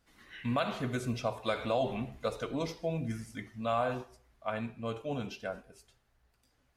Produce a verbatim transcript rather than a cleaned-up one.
Manche Wissenschaftler glauben, dass der Ursprung dieses Signals ein Neutronenstern ist.